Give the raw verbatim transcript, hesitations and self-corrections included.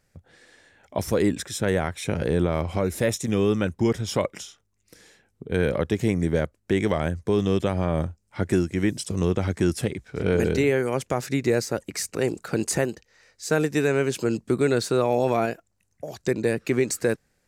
at forelske sig i aktier, eller holde fast i noget, man burde have solgt. Øh, og det kan egentlig være begge veje. Både noget, der har, har givet gevinst, og noget, der har givet tab. Men det er jo også bare, fordi det er så ekstremt kontant. Særligt det der med, hvis man begynder at sidde og overveje, åh, den der gevinst, der,